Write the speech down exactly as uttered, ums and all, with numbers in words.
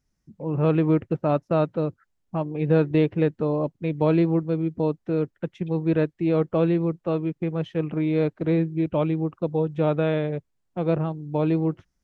और हॉलीवुड के साथ साथ हम इधर देख ले तो अपनी बॉलीवुड में भी बहुत अच्छी मूवी रहती है, और टॉलीवुड तो अभी फेमस चल रही है, क्रेज भी टॉलीवुड का बहुत ज़्यादा है। अगर हम बॉलीवुड